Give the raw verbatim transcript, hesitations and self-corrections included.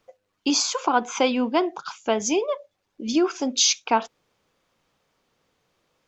Yessufeɣ-d tayuga n tqeffazin d yiwet n tcekkart.